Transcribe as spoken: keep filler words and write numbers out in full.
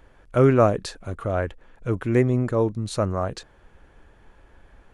"O light," I cried, "O gleaming golden sunlight!"